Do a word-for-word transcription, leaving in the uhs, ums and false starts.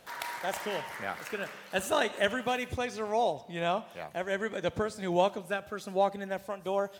That's cool. Yeah. It's gonna. It's like everybody plays a role, you know. Yeah. Every, everybody, the person who welcomes that person walking in that front door,